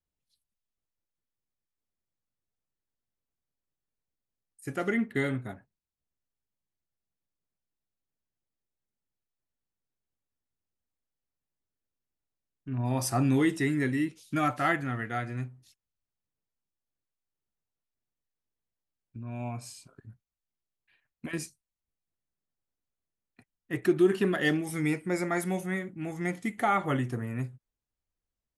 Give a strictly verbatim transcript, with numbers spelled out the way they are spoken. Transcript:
Você tá brincando, cara. Nossa, à noite ainda ali. Não, à tarde, na verdade, né? Nossa. Mas é que o duro que é é movimento, mas é mais movimento, movimento de carro ali também, né?